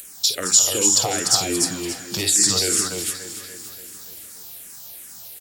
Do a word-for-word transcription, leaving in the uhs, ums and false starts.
are so tied to this sort of